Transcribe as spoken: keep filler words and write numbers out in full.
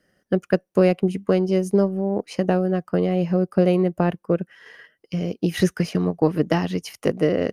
na przykład po jakimś błędzie znowu siadały na konia, jechały kolejny parkour i wszystko się mogło wydarzyć wtedy